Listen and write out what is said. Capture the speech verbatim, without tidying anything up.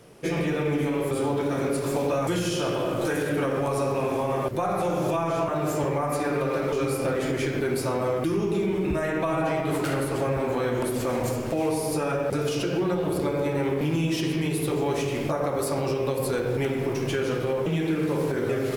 pięćdziesiąt jeden milionów złotych, a więc kwota wyższa od tej, która była zaplanowana. Bardzo ważna informacja, dlatego że staliśmy się tym samym drugim najbardziej dofinansowanym województwem w Polsce, ze szczególnym uwzględnieniem mniejszych miejscowości, tak aby samorządowcy mieli poczucie, że to nie tylko w tych